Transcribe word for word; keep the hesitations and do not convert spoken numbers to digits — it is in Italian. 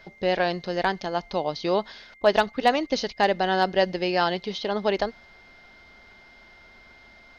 o per intolleranti al lattosio, puoi tranquillamente cercare banana bread vegane e ti usciranno fuori tanti